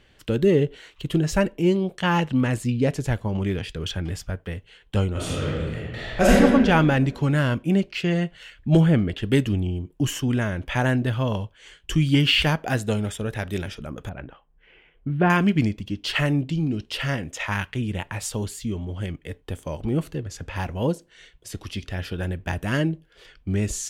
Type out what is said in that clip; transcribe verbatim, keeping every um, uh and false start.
داده که تونستن اینقدر مزیت تکاملی داشته باشن نسبت به دایناسورها. پس اگه بخوام جمع‌بندی کنم اینه که مهمه که بدونیم اصولاً پرنده ها توی یه شب از دایناسورها تبدیل نشدن به پرنده ها و میبینید دیگه چندین و چند تغییر اساسی و مهم اتفاق میفته، مثل پرواز، مثل کوچکتر شدن بدن، مثل